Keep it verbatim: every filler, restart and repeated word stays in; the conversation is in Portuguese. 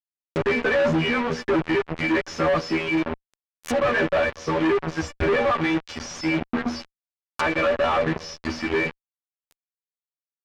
Tem três livros que eu digo que são assim fundamentais. São livros extremamente simples, agradáveis de se ler.